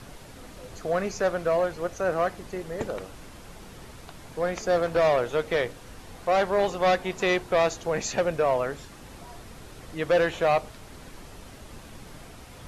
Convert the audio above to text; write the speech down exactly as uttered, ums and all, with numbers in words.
twenty-seven dollars. What's that hockey tape made out of? twenty-seven dollars. Okay. Five rolls of hockey tape cost twenty-seven dollars. You better shop.